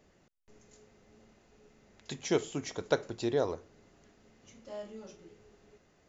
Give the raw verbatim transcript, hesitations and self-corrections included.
ты че сучка так потеряла